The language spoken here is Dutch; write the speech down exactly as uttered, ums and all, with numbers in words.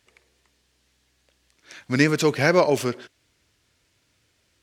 Wanneer we het ook hebben over